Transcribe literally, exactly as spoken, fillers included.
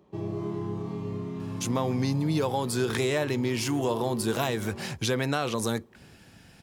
Où mes nuits auront du réel et mes jours auront du rêve. J'aménage dans un